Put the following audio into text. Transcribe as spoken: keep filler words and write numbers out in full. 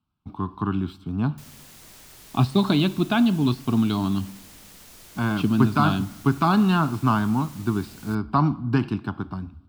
У королівстві, ні? А слухай, як питання було сформульовано? Чи ми Питань, не знаємо? Питання знаємо. Дивись, там декілька питань.